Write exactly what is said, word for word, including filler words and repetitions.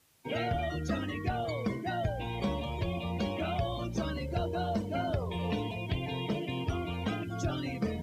Go, Johnny, go, go. Go, Johnny, go, go, go. Johnny.